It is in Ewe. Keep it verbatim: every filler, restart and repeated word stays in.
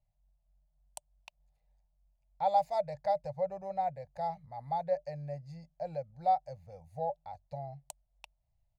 Alafa ɖeka teƒe ɖoɖo na ɖeka mama ɖe ene dzi ele bla eve vɔ atɔ̃.